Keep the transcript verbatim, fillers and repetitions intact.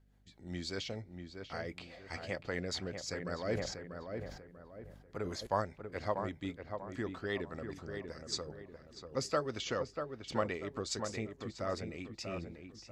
musician. Musician. I, I can't play an instrument to save my life. To save my life. But it was fun. It helped me be feel creative and everything like that. So let's start with the show. It's Monday, April sixteenth, two thousand eighteen.